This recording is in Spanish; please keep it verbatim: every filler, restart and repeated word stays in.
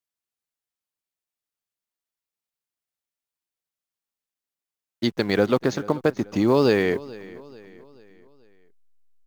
Y te miras lo que es el competitivo de,